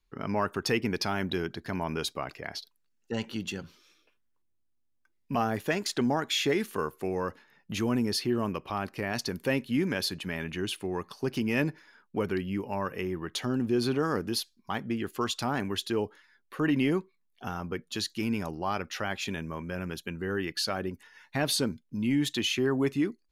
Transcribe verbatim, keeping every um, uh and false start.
uh, Mark, for taking the time to, to come on this podcast. Thank you, Jim. My thanks to Mark Schaefer for joining us here on the podcast. And thank you, message managers, for clicking in, whether you are a return visitor or this might be your first time. We're still pretty new, uh, but just gaining a lot of traction and momentum has been very exciting. Have some news to share with you.